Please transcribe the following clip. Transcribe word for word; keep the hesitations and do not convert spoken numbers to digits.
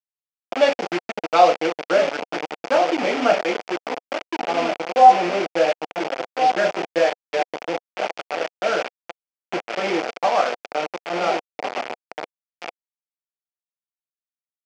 I'm making people relative to red. Don't be making my face. Um, the problem is that aggressive deck hurt. Just playing it hard. I'm not.